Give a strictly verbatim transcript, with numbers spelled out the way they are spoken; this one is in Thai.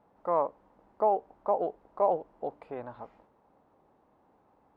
ก็ก็ก็ก็โอเคนะครับ